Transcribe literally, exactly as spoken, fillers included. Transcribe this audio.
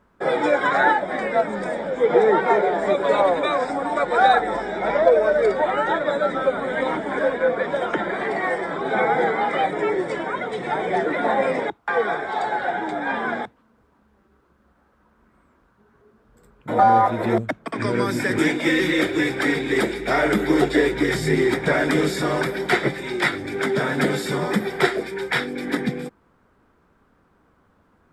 Comment c'est dégueulé, dégueulé, à le goût de c'est Daniel Son, Daniel Son.